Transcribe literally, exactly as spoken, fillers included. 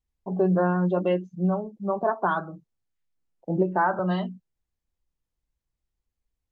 controle da diabetes não, não tratado. Complicado, né?